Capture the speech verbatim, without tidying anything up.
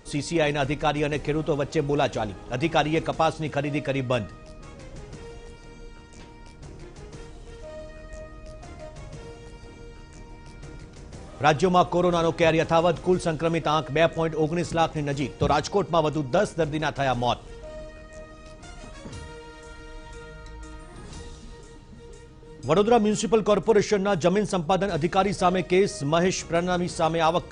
સીસીઆઈના અધિકારી અને ખેડૂતો વચ્ચે બોલાચાલી. અધિકારીએ કપાસની ખરીદી કરી બંધ. રાજ્યમાં કોરોનાનો કેર યથાવત. કુલ સંક્રમિત આંક બે પોઈન્ટ ઓગણીસ લાખની નજીક, તો રાજકોટમાં વધુ દસ દર્દીના થયા મોત. વડોદરા મ્યુનિસિપલ કોર્પોરેશનના જમીન સંપાદન અધિકારી સામે કેસ. મહેશ પ્રણામી સામે આવક